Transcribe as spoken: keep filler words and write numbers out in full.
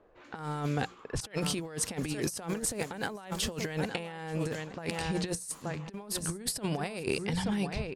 um, certain keywords can't be used. So I'm going to say unalive children, and like he just like the most gruesome way. And I'm like,